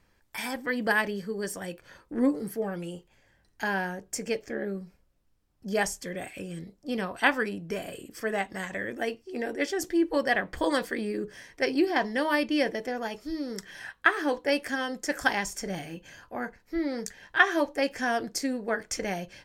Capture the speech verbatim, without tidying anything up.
everybody who was like rooting for me uh, to get through yesterday and, you know, every day for that matter. Like, you know, there's just people that are pulling for you that you have no idea that they're like, hmm, I hope they come to class today, or hmm, I hope they come to work today